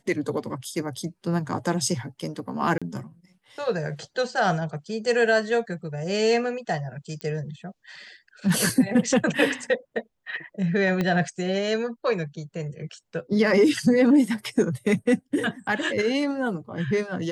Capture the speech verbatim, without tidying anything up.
ってるとことか聞けばきっとなんか新しい発見とかもあるんだろうね。そうだよ。きっとさ、なんか聞いてるラジオ局が エーエム みたいなの聞いてるんでしょ？ エフエム じゃなくて、エフエム じゃなくて エーエム っぽいの聞いてんだよ、きっと。いや、エフエム だけどね。あれ エーエム なのか エフエム なの？いや